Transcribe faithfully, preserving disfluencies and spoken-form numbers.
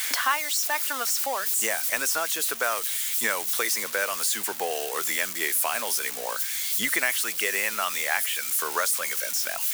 entire spectrum of sports. Yeah, and it's not just about, you know, placing a bet on the Super Bowl or the N B A Finals anymore. You can actually get in on the action for wrestling events now.